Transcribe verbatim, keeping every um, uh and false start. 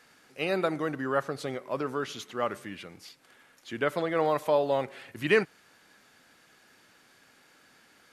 And I'm going to be referencing other verses throughout Ephesians. So you're definitely going to want to follow along. If you didn't